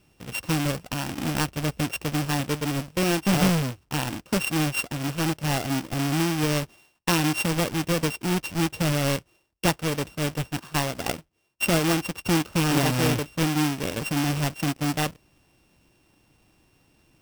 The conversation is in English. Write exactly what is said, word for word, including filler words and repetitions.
just kind of, um, you know, after the Thanksgiving holiday, been in advance of um, Christmas and Hanukkah and, and the New Year. Um, so what we did is each retailer decorated for a different holiday. So one sixteen Crown yeah. decorated for New Year's, and they had something that